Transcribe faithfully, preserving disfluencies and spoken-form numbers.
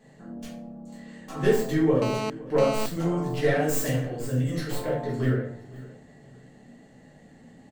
This duo brought smooth jazz samples and introspective lyrics.